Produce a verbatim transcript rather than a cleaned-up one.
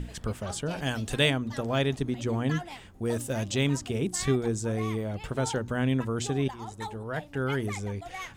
professor, and today I'm delighted to be joined with uh, James Gates, who is a uh, professor at Brown University. He's the director, he's a